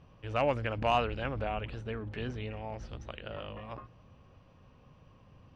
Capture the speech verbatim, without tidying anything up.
Because I wasn't going to bother them about it because they were busy and all, so it's like, oh, well.